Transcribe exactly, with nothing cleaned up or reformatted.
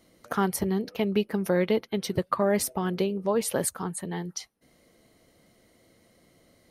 consonant can be converted into the corresponding voiceless consonant.